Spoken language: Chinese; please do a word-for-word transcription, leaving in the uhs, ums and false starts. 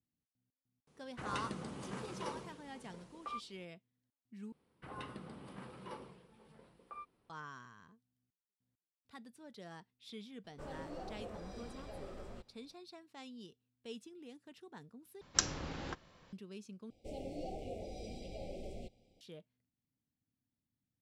各位好，今天小王太后要讲的故事是如哇，它的作者是日本的斋藤多佳子，陈珊珊翻译，北京联合出版公司。关注微信公是